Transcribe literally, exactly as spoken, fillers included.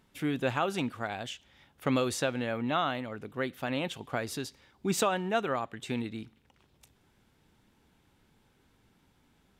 Through the housing crash from oh seven to oh nine, or the Great Financial Crisis, we saw another opportunity.